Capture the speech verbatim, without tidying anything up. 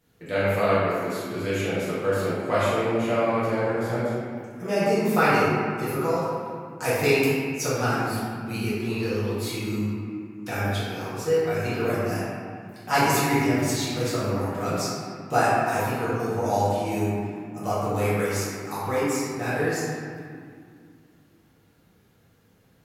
Identify with this position as the person questioning Michelle Alexander in a sense? I mean, I didn't find it difficult. I think sometimes we get painted a little too diametrically opposite, but I think you're right that I disagree with the emphasis she places on the war on drugs, but I think her overall view about the way race operates matters.